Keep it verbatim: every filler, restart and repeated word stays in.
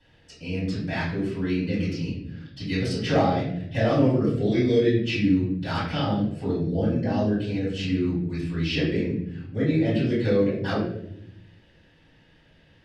and tobacco-free nicotine. To give us a try, head on over to fully loaded chew dot com for a one dollar can of chew with free shipping when you enter the code OUT